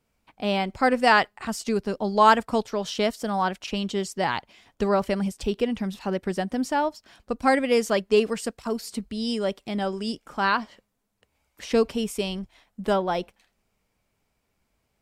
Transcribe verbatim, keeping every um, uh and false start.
And part of that has to do with a lot of cultural shifts and a lot of changes that the royal family has taken in terms of how they present themselves. But part of it is like they were supposed to be like an elite class showcasing the like